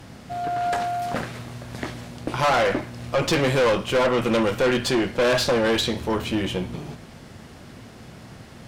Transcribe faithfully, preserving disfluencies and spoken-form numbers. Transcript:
Hi, I'm Timmy Hill, driver of the number thirty-two Fast Lane Racing Ford Fusion.